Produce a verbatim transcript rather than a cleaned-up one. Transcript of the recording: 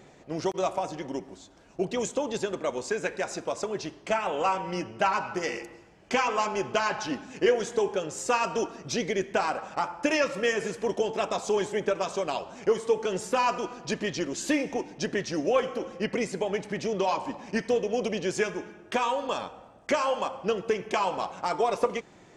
num jogo da fase de grupos. O que eu estou dizendo para vocês é que a situação é de calamidade. Calamidade. Eu estou cansado de gritar há três meses por contratações no Internacional. Eu estou cansado de pedir o cinco, de pedir o oito e principalmente pedir o nove. E todo mundo me dizendo, calma, calma, não tem calma. Agora, sabe o que...